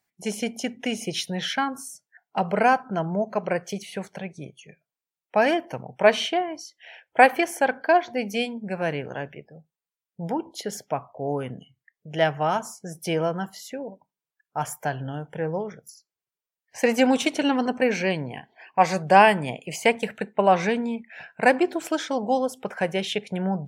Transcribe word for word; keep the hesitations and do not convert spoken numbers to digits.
Десятитысячный шанс обратно мог обратить все в трагедию. Поэтому, прощаясь, профессор каждый день говорил Рабиду: «Будьте спокойны, для вас сделано все, остальное приложится». Среди мучительного напряжения, ожидания и всяких предположений Рабид услышал голос, подходящий к нему